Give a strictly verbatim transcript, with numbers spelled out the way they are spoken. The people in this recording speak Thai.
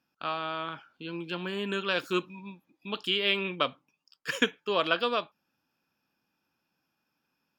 เอ่อยังยังไม่นึกเลยคือเมื่อกี้เองแบบตรวจแล้วก็แบบ